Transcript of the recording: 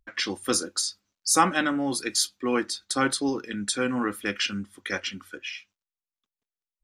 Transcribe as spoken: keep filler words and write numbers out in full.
actual physics, some animals exploit total internal reflection for catching fish.